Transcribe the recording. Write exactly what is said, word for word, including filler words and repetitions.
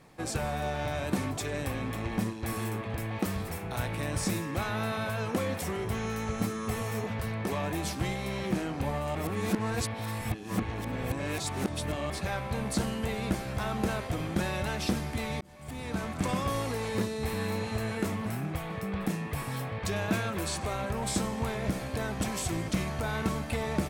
As I'd intended, I can't see my way through what is real and what we must. It's not happening to me. I'm not the man I should be. Feel I'm falling down a spiral somewhere, down to so deep I don't care.